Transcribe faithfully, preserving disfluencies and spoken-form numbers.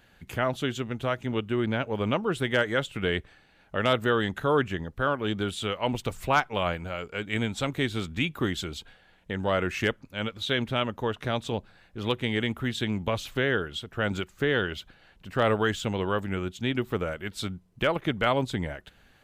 Counselors have been talking about doing that. Well, the numbers they got yesterday are not very encouraging. Apparently, there's uh, almost a flat line, uh, and in some cases, decreases in ridership. And at the same time, of course, Council is looking at increasing bus fares, transit fares, to try to raise some of the revenue that's needed for that. It's a delicate balancing act.